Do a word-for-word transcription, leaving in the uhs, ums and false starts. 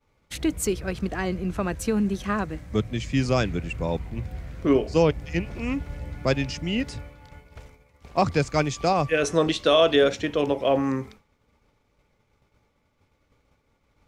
Stütze ich euch mit allen Informationen, die ich habe. Wird nicht viel sein, würde ich behaupten. Jo. So, hier hinten bei den Schmied. Ach, der ist gar nicht da. Der ist noch nicht da, der steht doch noch am...